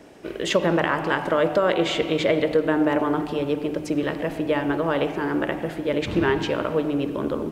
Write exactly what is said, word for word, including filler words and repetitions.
sok ember átlát rajta, és, és egyre több ember van, aki egyébként a civilekre figyel, meg a hajléktalan emberekre figyel, és kíváncsi arra, hogy mi mit gondolunk.